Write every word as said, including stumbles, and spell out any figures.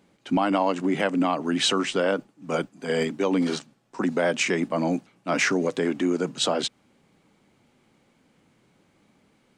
To my knowledge, we have not researched that, but the building is pretty bad shape. I don't, not sure what they would do with it besides.